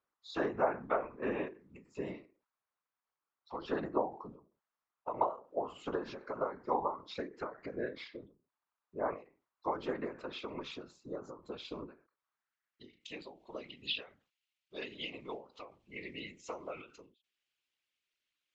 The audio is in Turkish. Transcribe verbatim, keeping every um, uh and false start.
şeyden ben e, liseyi Kocaeli'de okudum. Ama o sürece kadarki olan şey Trakya'da yaşıyordum. Yani Kocaeli'ye taşınmışız, yazın taşındık. İlk kez okula gideceğim ve yeni bir ortam, yeni bir insanlarla tanışacağım.